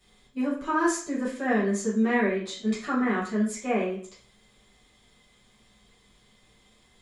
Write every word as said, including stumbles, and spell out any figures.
You have passed through the furnace of marriage and come out unscathed.